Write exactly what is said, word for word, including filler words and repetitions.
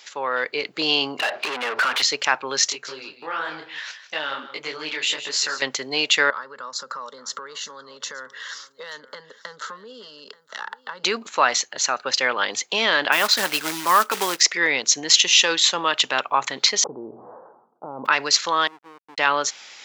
for it being, uh, you know, consciously capitalistically run. Um, the leadership is servant in nature. I would also call it inspirational in nature. And and and for me, I do fly Southwest Airlines, and I also had the remarkable experience, and this just shows so much about authenticity. Um, I was flying from Dallas